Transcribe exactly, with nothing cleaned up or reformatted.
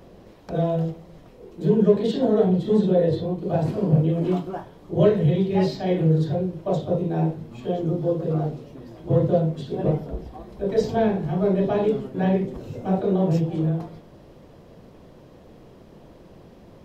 जुन लोकेसनहरू हामी चुज गरेछौँ त्यो वास्तवमा भन्यो भने वर्ल्ड हेरिटेज साइटहरू छन्। पशुपतिनाथ, स्वयम्भू बौद्धनाथ, बौद्ध स्तूप र त्यसमा हाम्रो नेपाली नागरिक मात्र नभइकन